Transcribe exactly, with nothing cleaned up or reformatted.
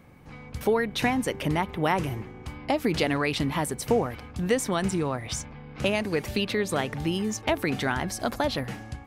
Ford Transit Connect wagon. Every generation has its Ford. This one's yours. And with features like these, every drive's a pleasure.